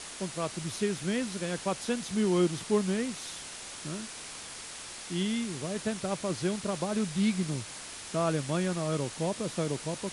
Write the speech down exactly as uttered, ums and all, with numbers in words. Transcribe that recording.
contrato de seis meses, ganha quatrocentos mil euros por mês, né? E vai tentar fazer um trabalho digno da Alemanha na Eurocopa, essa Eurocopa